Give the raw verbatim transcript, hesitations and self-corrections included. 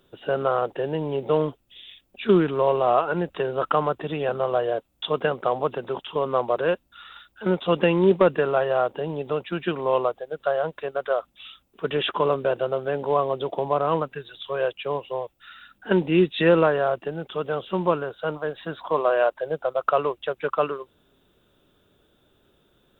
Sena Tenin Don Chui Lola, and it is a Kamatiri and Alaya, Soten Tambo de Duxo number, and Soten Niba de Laya, then you don't Chuchu Lola, then the Tayan Canada, British Columbia, and Vengo and the Comarana, this is Soya Choso, and D J Laya, then it Soten Sumbale, San Francisco Laya, then it and the Kalu, Chapter Kalu.